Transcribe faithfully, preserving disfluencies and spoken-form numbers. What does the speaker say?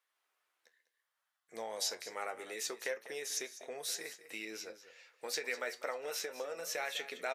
Nossa, que maravilha. Esse eu quero conhecer com certeza. Com certeza, mas para uma semana você acha que dá